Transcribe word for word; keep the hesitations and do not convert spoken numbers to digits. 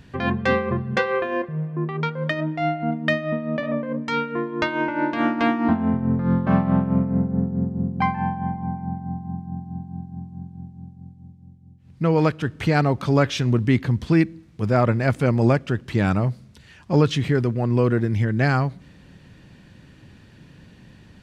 No electric piano collection would be complete without an F M electric piano. I'll let you hear the one loaded in here now.